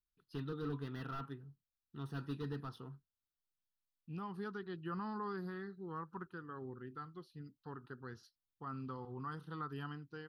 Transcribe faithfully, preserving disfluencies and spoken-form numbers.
Siento que lo quemé rápido. No sé a ti qué te pasó. No, fíjate que yo no lo dejé de jugar porque lo aburrí tanto, sin, porque pues cuando uno es relativamente